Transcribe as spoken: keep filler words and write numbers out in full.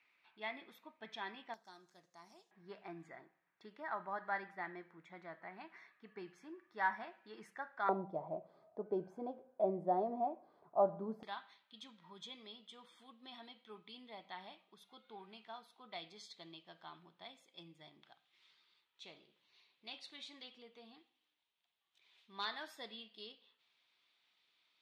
यानी उसको पचाने का काम करता है ये एंजाइम, ठीक है। और बहुत बार एग्जाम में पूछा जाता है कि पेप्सिन क्या है, ये इसका काम क्या है। तो पेप्सिन एक एंजाइम है। और दूसरा कि जो भोजन में, जो फूड में हमें प्रोटीन रहता है उसको तोड़ने का, उसको डाइजेस्ट करने का काम होता है इस एंजाइम का। चलिए नेक्स्ट क्वेश्चन देख लेते हैं। मानव शरीर के